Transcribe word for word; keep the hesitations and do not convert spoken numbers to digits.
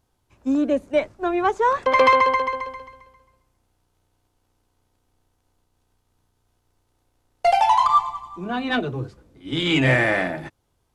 いいですね。飲みましょう。うなぎなんかどうですか？いいね。